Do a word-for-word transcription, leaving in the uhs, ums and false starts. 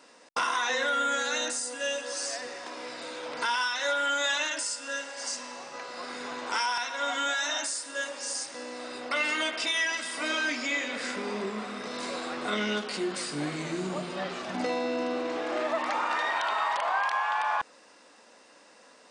I am restless, I am restless, I am restless. I'm looking for you, I'm looking for you.